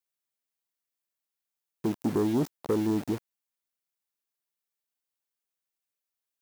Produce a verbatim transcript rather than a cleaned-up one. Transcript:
У тебя есть коллеги?